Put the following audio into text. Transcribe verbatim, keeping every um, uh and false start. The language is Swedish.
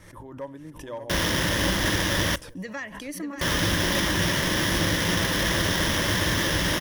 De vill inte jag ha. Det verkar ju som att